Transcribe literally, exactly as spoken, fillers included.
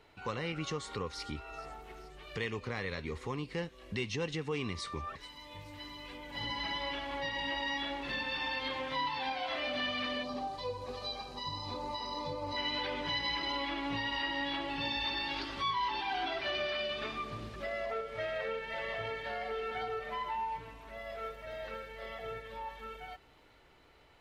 Nicolaevici Ostrovski. Prelucrare radiofonică de George Voinescu.